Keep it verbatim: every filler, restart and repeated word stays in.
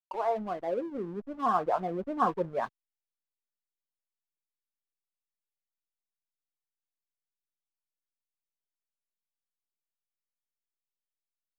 Của em ngoài đấy thì như thế nào? Dạo này như thế nào Quỳnh nhỉ?